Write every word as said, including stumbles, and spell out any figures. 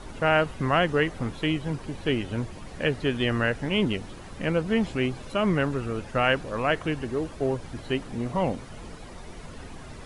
Tribes migrate from season to season, as did the American Indians, and eventually some members of the tribe are likely to go forth to seek new homes.